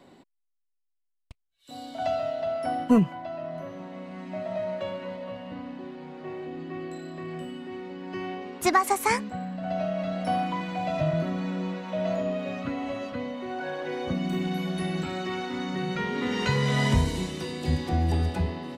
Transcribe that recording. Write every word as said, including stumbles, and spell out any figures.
Hmm. Tsubasaさん。